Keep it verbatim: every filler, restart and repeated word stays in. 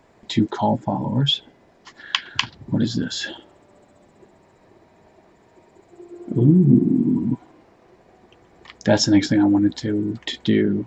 to call followers. What is this? Ooh. That's the next thing I wanted to, to do.